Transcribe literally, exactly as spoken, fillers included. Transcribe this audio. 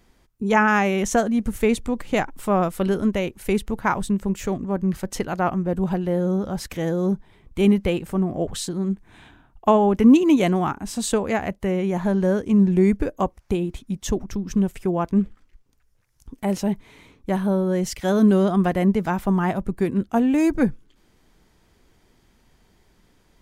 Jeg sad lige på Facebook her for forleden dag. Facebook har jo sådan en funktion, hvor den fortæller dig om, hvad du har lavet og skrevet denne dag for nogle år siden. Og den niende januar, så så jeg, at jeg havde lavet en løbeupdate i to tusind og fjorten. Altså, jeg havde skrevet noget om, hvordan det var for mig at begynde at løbe.